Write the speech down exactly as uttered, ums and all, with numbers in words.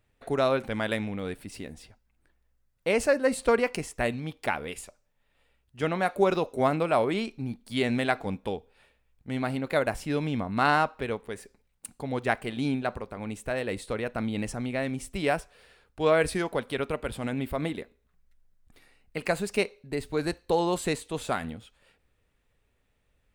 curado el tema de la inmunodeficiencia. Esa es la historia que está en mi cabeza. Yo no me acuerdo cuándo la oí ni quién me la contó. Me imagino que habrá sido mi mamá, pero pues como Jacqueline, la protagonista de la historia, también es amiga de mis tías, pudo haber sido cualquier otra persona en mi familia. El caso es que después de todos estos años,